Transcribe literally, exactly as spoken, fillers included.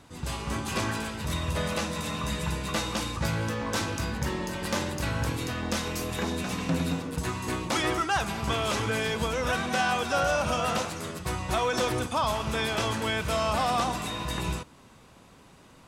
We remember who they were and our love, how we looked upon them with awe.